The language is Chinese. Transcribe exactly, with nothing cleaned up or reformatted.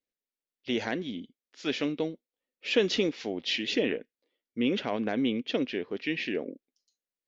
李含乙，字生东，顺庆府渠县人，明朝南明政治和军事人物。